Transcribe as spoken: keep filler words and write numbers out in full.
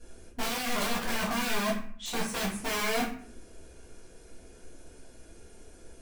Are you okay, home? She said, Sarah.